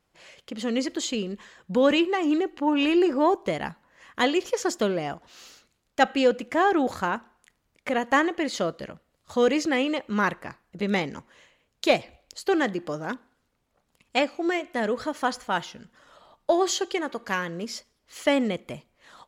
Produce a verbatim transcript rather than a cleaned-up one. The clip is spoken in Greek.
και ψωνίζει από το Shein, μπορεί να είναι πολύ λιγότερα. Αλήθεια σας το λέω. Τα ποιοτικά ρούχα κρατάνε περισσότερο, χωρίς να είναι μάρκα, επιμένω. Και στον αντίποδα έχουμε τα ρούχα fast fashion. Όσο και να το κάνεις, φαίνεται.